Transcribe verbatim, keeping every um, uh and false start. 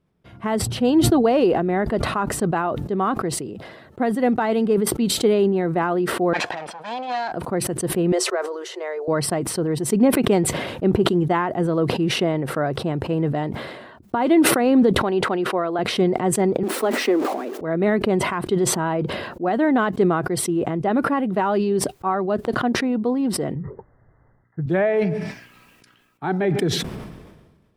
has changed the way America talks about democracy. President Biden gave a speech today near Valley Forge, Pennsylvania. Of course, that's a famous Revolutionary War site, so there's a significance in picking that as a location for a campaign event. Biden framed the twenty twenty-four election as an inflection point where Americans have to decide whether or not democracy and democratic values are what the country believes in. Today, I make this